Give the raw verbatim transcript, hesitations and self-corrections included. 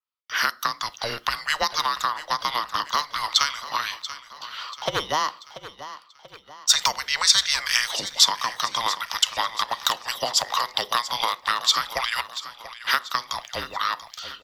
แฮกกันกับกูเป็นวิวัฒนาการวิวัฒนาการข้างทางใช่หรือไม่เขาบอกว่าเขาบอกว่าสิ่งต่อไปนี้ไม่ใช่ ดี เอ็น เอ ของอุตสาหกรรมการตลาดในปัจจุบันแต่มันกลับมีความสำคัญต่อการตลาดแบบใช้กลยุทธ์แฮกกันกับกูนะครับ